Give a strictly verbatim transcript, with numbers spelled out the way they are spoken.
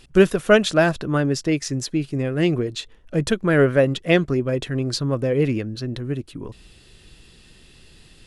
But if the French laughed at my mistakes in speaking their language, I took my revenge amply by turning some of their idioms into ridicule.